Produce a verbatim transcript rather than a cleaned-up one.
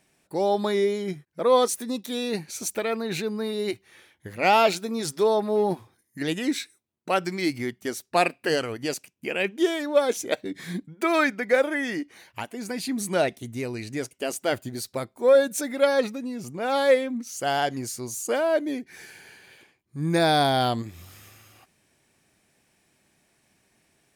знакомые, родственники со стороны жены, граждане с дому. Глядишь, подмигивают тебе с партеру, дескать, не робей, Вася, дуй до горы. А ты, значит, им знаки делаешь, дескать, оставьте беспокоиться, граждане, знаем, сами с усами. Да...